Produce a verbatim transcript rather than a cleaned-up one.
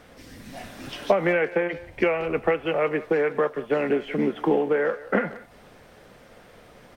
I mean, I think uh, the president obviously had representatives from the school there.